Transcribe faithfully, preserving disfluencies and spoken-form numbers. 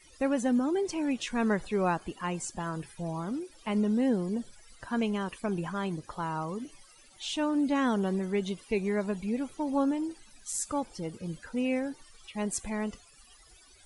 There was a momentary tremor throughout the ice-bound form, and the moon, coming out from behind the cloud, shone down on the rigid figure of a beautiful woman, sculpted in clear, transparent